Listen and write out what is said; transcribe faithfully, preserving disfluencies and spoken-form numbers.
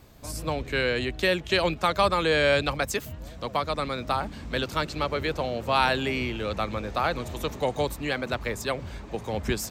Donc, euh, il y a quelques... On est encore dans le normatif, donc pas encore dans le monétaire, mais là, tranquillement, pas vite, on va aller là, dans le monétaire. Donc, c'est pour ça qu'il faut qu'on continue à mettre de la pression pour qu'on puisse